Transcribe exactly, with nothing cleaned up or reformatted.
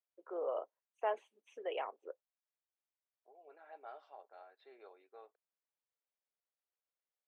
个三四次的样子。哦，那还蛮好的，这有一个